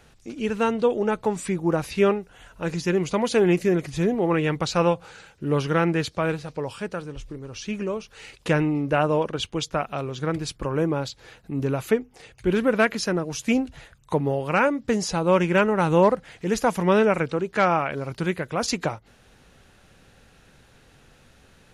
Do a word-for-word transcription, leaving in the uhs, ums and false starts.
ir dando una configuración al cristianismo. Estamos en el inicio del cristianismo. Bueno, ya han pasado los grandes padres apologetas de los primeros siglos que han dado respuesta a los grandes problemas de la fe. Pero es verdad que San Agustín, como gran pensador y gran orador, él está formado en la retórica, en la retórica clásica.